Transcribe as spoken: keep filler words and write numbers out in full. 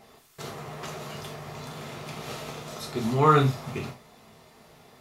Good morning. Good